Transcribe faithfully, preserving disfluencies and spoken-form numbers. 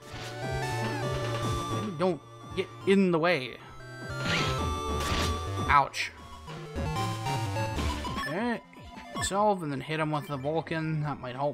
Don't get in the way. Ouch. Okay. Solve and then hit him with the Vulcan. That might help.